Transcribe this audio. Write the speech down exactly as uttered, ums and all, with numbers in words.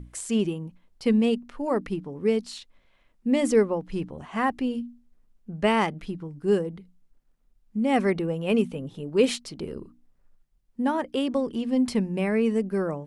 succeeding to make poor people rich, miserable people happy, bad people good, never doing anything he wished to do, not able even to marry the girl